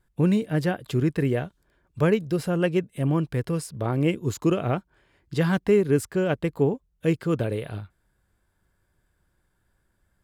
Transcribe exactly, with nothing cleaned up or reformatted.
ᱩᱱᱤ ᱟᱡᱟᱜ ᱪᱩᱨᱤᱛ ᱨᱮᱭᱟᱜ ᱵᱟᱹᱲᱤᱡ ᱫᱚᱥᱟ ᱞᱟᱹᱜᱤᱫ ᱮᱢᱚᱱ ᱯᱮᱛᱷᱳᱥ ᱵᱟᱝ ᱮ ᱩᱥᱠᱩᱨᱟᱜᱼᱟ ᱡᱟᱦᱟᱸᱛᱮ ᱨᱟᱹᱥᱠᱟᱹ ᱟᱛᱮᱠᱚ ᱟᱹᱭᱠᱟᱹᱣ ᱫᱟᱲᱮᱭᱟᱜᱼᱟ ᱾